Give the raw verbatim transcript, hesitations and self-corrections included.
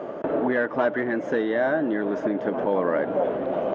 We are Clap Your Hands, Say Yeah, and you're listening to Polaroid.